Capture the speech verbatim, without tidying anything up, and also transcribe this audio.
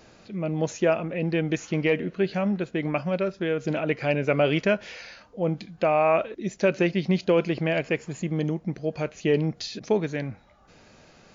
Man muss ja am Ende ein bisschen Geld übrig haben, deswegen machen wir das. Wir sind alle keine Samariter. Und da ist tatsächlich nicht deutlich mehr als sechs bis sieben Minuten pro Patient vorgesehen.